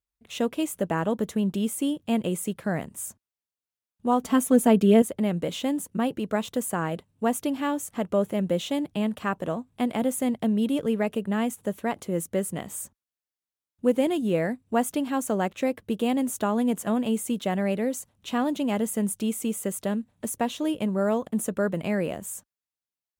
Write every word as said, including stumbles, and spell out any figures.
showcased the battle between D C and A C currents. While Tesla's ideas and ambitions might be brushed aside, Westinghouse had both ambition and capital, and Edison immediately recognized the threat to his business. Within a year, Westinghouse Electric began installing its own A C generators, challenging Edison's D C system, especially in rural and suburban areas.